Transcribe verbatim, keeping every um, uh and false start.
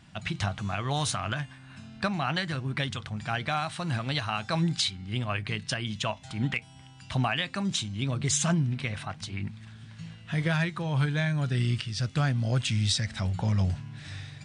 阿 Peter 同埋 Rosa 咧，今晚咧就會繼續同大家分享一下金錢以外嘅製作點滴，同埋咧金錢以外嘅新嘅發展。係嘅，喺過去咧，我哋其實都係摸住石頭過路。